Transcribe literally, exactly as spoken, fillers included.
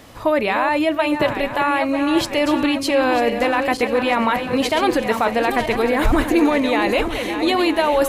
Horia, el va interpreta niște rubrici de la categoria, niște anunțuri de fapt de la categoria matrimoniale. Eu îi dau o